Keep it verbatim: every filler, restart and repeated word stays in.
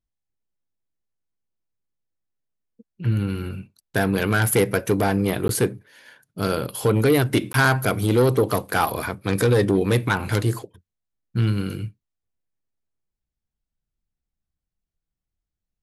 อืมแต่เหมือนมาเฟสปัจจุบันเนี่ยรู้สึกเอ่อคนก็ยังติดภาพกับฮีโร่ตัวเก่าๆอะครับมันก็เลยดูไม่ปังเท่าที่ควรอืม